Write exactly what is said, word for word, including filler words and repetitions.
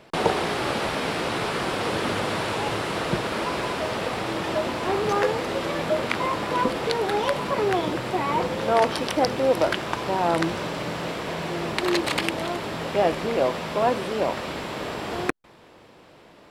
No, she can't do it, but, um, yeah, Zio. Go ahead, Zio.